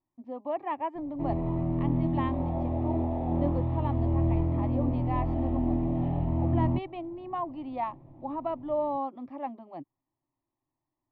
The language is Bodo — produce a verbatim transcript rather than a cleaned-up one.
जोबोद रागा जोंदोंमोन आं जेब्ला आंनि चेकखौ नोगोद खालामनो थाखाय सारियाव नेगासिनो दंमोन अब्ला बे बेंकनि मावगिरिया बहाबा ब्लद ओंखारलांदोंमोन।